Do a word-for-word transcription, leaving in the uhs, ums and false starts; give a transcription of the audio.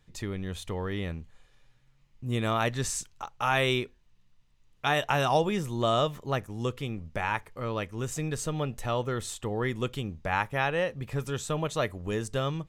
to in your story. And, you know, I just, I, I, I always love like looking back or like listening to someone tell their story, looking back at it, because there's so much like wisdom